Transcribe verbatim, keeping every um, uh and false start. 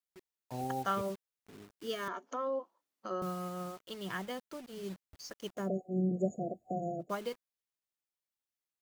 Oh, Atau gitu. iya, atau eh ini ada tuh di sekitar Jakarta. Tuh ada